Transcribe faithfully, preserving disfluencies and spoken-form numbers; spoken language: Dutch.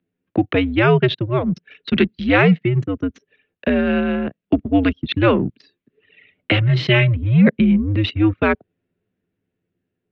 Koop bij jouw restaurant. Zodat jij vindt dat het uh, op rolletjes loopt. En we zijn hierin dus heel vaak